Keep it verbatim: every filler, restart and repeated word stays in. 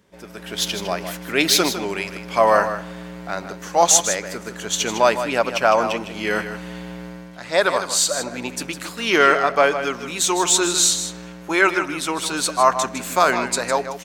of the Christian life. Grace and glory, the power and the prospect of the Christian life. We have a challenging year ahead of us, and we need to be clear about the resources, where the resources are to be found to help